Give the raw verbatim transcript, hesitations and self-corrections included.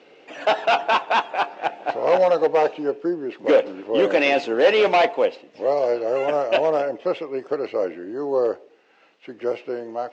So I want to go back to your previous question. Good. You can answer any of my questions. Well, I, I want to I want to implicitly criticize you. You were suggesting, Max,